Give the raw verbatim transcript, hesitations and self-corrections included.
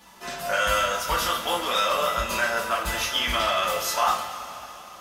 Společnost Bonduelle na dnešním svátku